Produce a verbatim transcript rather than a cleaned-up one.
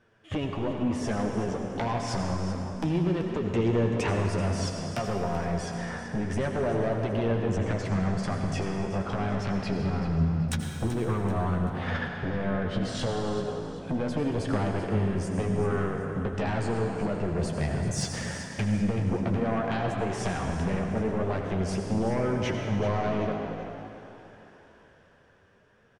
think what we sell is awesome, even if the data tells us otherwise. The example I love to give is a customer I was talking to, a client I was talking to um, really early on, where he sold, the best way to describe it is they were bedazzled leather wristbands. And they, they are as they sound. They, they were like these large, wide,